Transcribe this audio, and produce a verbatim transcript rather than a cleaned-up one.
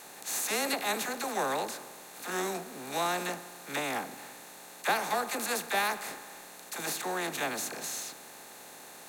Sin entered the world through one man. That harkens us back to the story of Genesis.